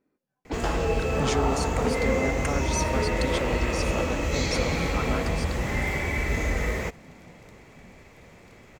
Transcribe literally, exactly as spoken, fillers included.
Jules was the Nepal's first teacher with his father, Prince of Anagast.